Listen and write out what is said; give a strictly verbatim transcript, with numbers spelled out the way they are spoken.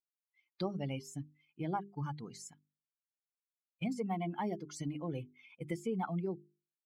tohveleissa ja lakkuhatuissa. Ensimmäinen ajatukseni oli, että siinä on jouk-